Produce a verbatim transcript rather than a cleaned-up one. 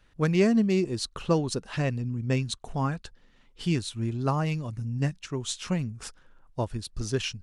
When the enemy is close at hand and remains quiet, he is relying on the natural strength of his position.